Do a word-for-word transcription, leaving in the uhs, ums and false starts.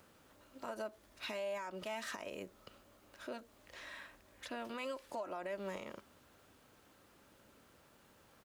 เราจะพยายามแก้ไขคือเธอไม่โกรธเราได้ไหม